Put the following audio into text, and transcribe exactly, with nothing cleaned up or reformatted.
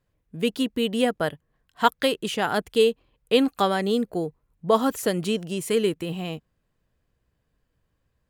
Wikipedia پر حق اشاعت کے ان قوانین کو بہت سنجیدگی سے لیتے ہیں۔